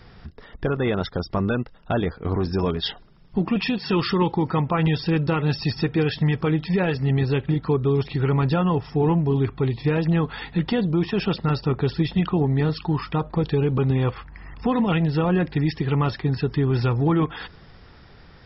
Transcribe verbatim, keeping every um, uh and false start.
Передає наш кореспондент Олег Грузділович. Уключиться ў шырокую кампанію салідарнасці з цяперашнімі палітвязнямі заклікаў беларускіх грамадзянаў форум былых палітвязняў, які адбыўся шаснаццатага кастрычніка ў Менску ў штаб-кватэры бэ эн эф. Форум арганізавалі актывісты грамадскай ініцыятывы «За волю»,